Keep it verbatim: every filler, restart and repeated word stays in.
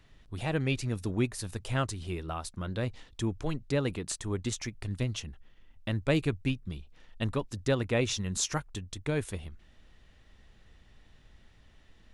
We had a meeting of the Whigs of the county here last Monday to appoint delegates to a district convention, and Baker beat me and got the delegation instructed to go for him.